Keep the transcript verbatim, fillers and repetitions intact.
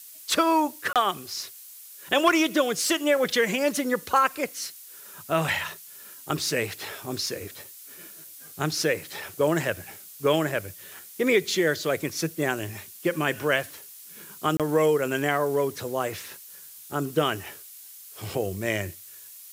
two comes. And what are you doing? Sitting there with your hands in your pockets? Oh, yeah, I'm saved. I'm saved. I'm saved. I'm going to heaven. I'm going to heaven. Give me a chair so I can sit down and get my breath on the road, on the narrow road to life. I'm done. Oh, man.